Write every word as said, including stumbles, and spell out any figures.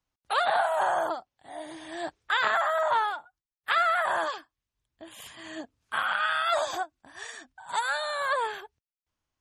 아! 아! 아! 아! 아!